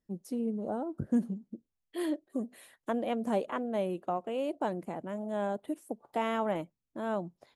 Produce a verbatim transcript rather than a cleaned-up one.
Chi nữa. Ăn em thấy ăn này có cái phần khả năng ờ, thuyết phục cao này, đúng không?